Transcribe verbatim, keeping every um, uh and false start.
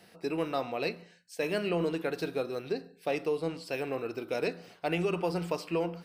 Tiruvannamalai. Second loan வந்து கிடைச்சிருக்கிறது வந்து five thousand second loan எடுத்திருக்காரு. அண்ட் இங்கே ஒரு பர்சன் ஃபர்ஸ்ட் லோன்